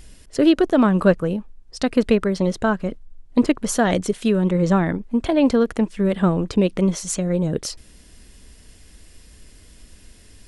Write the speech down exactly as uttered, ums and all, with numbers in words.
So he put them on quickly, stuck his papers in his pocket, and took besides a few under his arm, intending to look them through at home to make the necessary notes.